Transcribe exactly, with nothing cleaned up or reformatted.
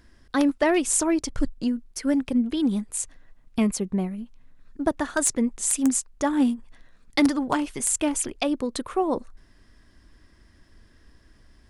"I am very sorry to put you to inconvenience," answered Mary, "but the husband seems dying, and the wife is scarcely able to crawl."